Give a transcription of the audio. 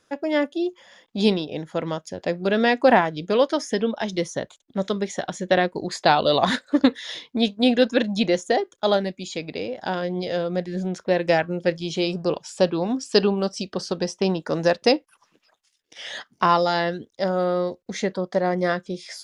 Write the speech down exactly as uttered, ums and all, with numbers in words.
jako nějaký jiný informace, tak budeme jako rádi. Bylo to sedm až deset. Na tom bych se asi teda jako ustálila. Nik někdo tvrdí deset, ale nepíše kdy a ně Madison Square Garden tvrdí, že jich bylo sedm. sedm nocí po sobě stejný koncerty. Ale, uh, už je to teda nějakých